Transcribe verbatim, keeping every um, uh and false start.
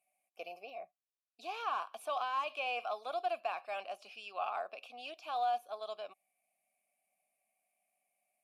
getting to be here. Yeah. So I gave a little bit of background as to who you are, but can you tell us a little bit more?